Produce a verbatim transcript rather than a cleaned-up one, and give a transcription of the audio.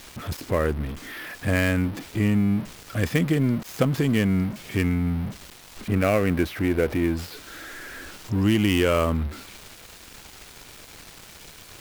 has inspired me. And in, I think in something in in in our industry that is really um,